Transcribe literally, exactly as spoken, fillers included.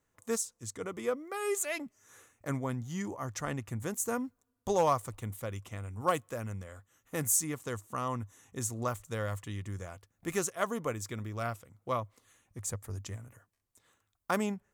This is going to be amazing. And when you are trying to convince them, blow off a confetti cannon right then and there and see if their frown is left there after you do that. Because everybody's going to be laughing. Well, except for the janitor. I mean,